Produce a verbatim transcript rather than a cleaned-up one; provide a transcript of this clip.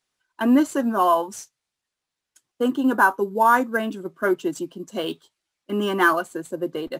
And this involves thinking about the wide range of approaches you can take in the analysis of a data